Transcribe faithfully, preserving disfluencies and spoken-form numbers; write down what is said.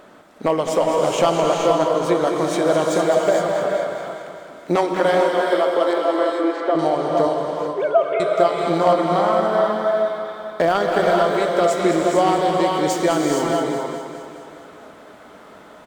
Non lo so, lasciamo la cosa così, la considerazione aperta. Non credo che la Quaresima aiuta molto. Vita normale e anche nella vita spirituale dei cristiani umani.